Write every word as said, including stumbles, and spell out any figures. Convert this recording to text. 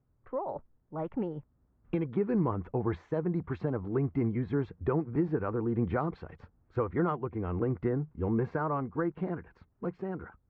Troll, like me. In a given month, over seventy percent of LinkedIn users don't visit other leading job sites. So if you're not looking on LinkedIn, you'll miss out on great candidates like Sandra.